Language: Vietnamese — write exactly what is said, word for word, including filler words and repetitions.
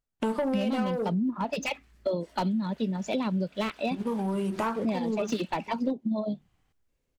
Nó không nghe Nếu mà đâu. mình cấm nó thì chắc ừ, cấm nó thì nó sẽ làm ngược lại á. Đúng rồi, tao cũng Nên là không sẽ muốn. chỉ phản tác dụng thôi.